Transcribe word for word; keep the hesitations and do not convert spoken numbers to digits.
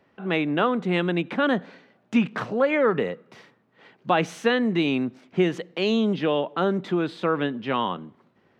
made known to him, and he kind of declared it by sending his angel unto his servant John.